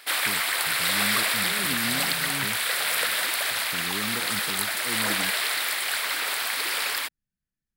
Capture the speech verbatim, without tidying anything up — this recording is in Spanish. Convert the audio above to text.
Sí, está lloviendo en el sí. Está lloviendo, entonces en el